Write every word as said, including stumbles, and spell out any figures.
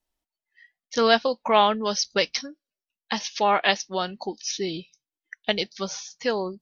The level ground was vacant as far as one could see, and it was still